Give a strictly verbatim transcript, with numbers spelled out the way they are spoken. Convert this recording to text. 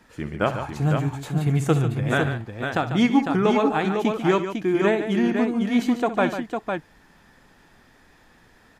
입니다. 지난주 참 재밌었는데. 재밌었는데. 네. 자, 미국 자, 글로벌 미국 아이티 기업들의 일 분 일 위 실적 발표.